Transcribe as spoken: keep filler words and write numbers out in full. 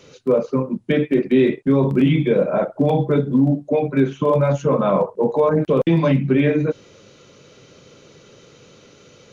situação do P T B, que obriga a compra do compressor nacional. Ocorre só em uma empresa